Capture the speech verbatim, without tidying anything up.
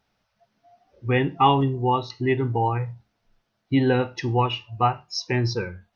When Alvin was a little boy, he loved to watch Bud Spencer.